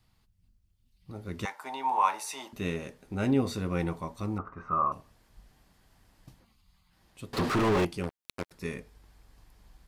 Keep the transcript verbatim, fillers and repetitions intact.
なんか逆にもうありすぎて何をすればいいのか分かんなくてさ、ちょっとプロの意見を聞きたくて。